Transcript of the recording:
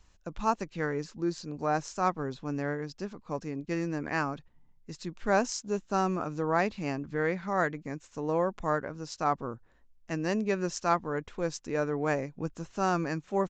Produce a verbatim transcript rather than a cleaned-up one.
apothecaries loosen glass stoppers when there is difficulty in getting them out is to press the thumb of the right hand very hard against the lower part of the stopper, and then give the stopper a twist the other way with the thumb and forefinger.